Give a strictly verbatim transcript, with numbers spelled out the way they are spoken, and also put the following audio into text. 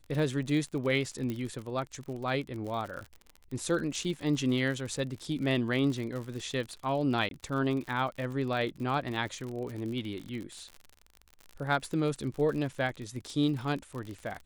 It has reduced the waste in the use of electrical light and water, and certain chief engineers are said to keep men ranging over the ships all night, turning out every light not in actual and immediate use. Perhaps the most important effect is the keen hunt for defects.